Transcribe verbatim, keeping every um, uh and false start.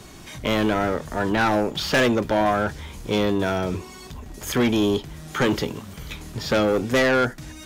and are, are now setting the bar in um, three D printing. So their